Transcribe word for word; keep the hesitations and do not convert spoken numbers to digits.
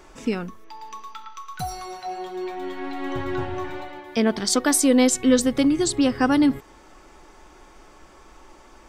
En otras ocasiones, los detenidos viajaban en